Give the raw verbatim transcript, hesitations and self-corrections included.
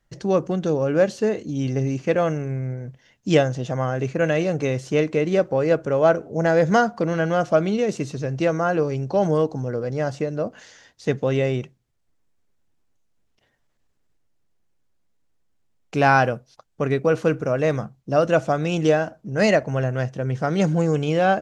estuvo a punto de volverse y les dijeron, Ian se llamaba, le dijeron a Ian que si él quería podía probar una vez más con una nueva familia y si se sentía mal o incómodo, como lo venía haciendo, se podía ir. Claro, porque ¿cuál fue el problema? La otra familia no era como la nuestra. Mi familia es muy unida